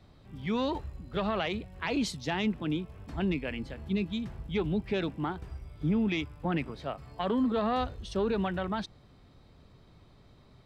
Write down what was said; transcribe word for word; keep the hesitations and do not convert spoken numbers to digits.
यो ग्रहलाई ice giant पनि भन्ने गरिन्छ किनकि यो मुख्य रूपमा हिउँले बनेको छ। अरुण ग्रह सौर्यमण्डलमा